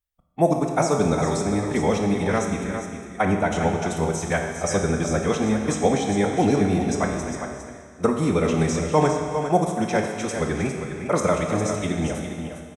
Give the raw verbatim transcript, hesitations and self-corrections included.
Могут быть особенно грустными, тревожными или разбитыми. Они также могут чувствовать себя особенно безнадежными, беспомощными, унылыми и бесполезными. Другие выраженные симптомы могут включать чувство вины, раздражительность или гнев.